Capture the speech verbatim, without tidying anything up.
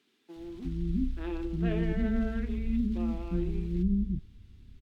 And there he's buying